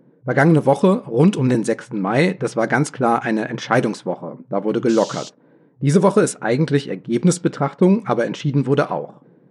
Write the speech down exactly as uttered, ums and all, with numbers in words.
Vergangene Woche rund um den sechsten Mai, das war ganz klar eine Entscheidungswoche. Da wurde gelockert. Diese Woche ist eigentlich Ergebnisbetrachtung, aber entschieden wurde auch.